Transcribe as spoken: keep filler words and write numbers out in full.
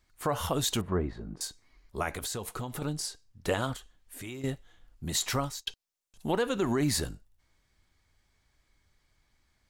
for a host of reasons. Lack of self-confidence, doubt, fear, mistrust, whatever the reason.